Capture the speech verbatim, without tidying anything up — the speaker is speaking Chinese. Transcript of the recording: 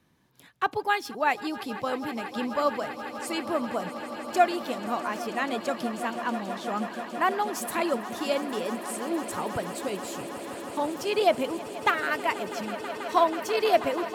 啊，不管是我的有机保养品的金宝贝、水喷喷、祝你幸福，还是咱的祝轻松按摩霜，咱拢是采用天然植物草本萃取，防止你的皮肤打甲会青，防止你的皮肤